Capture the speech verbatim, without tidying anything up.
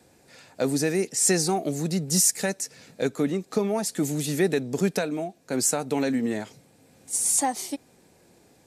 Vous avez seize ans, on vous dit discrète, euh, Colline. Comment est-ce que vous vivez d'être brutalement comme ça dans la lumière? Ça fait